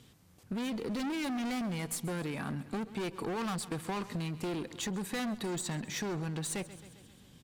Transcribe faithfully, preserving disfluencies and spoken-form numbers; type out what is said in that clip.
Vid det nya millenniets början uppgick Ålands befolkning till tjugofem tusen sjuhundrasex.